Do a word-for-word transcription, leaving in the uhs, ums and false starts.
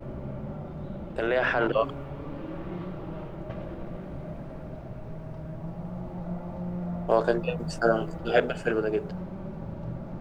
كان ليا حل اه. هو كان جامد فعلا، كنت بحب الفيلم ده جدا.